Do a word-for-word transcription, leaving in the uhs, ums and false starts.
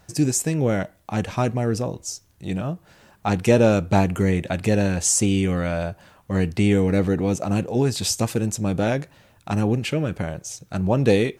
do this thing where I'd hide my results, you know? I'd get a bad grade. I'd get a C or a or a D or whatever it was, and I'd always just stuff it into my bag, and I wouldn't show my parents. And one day,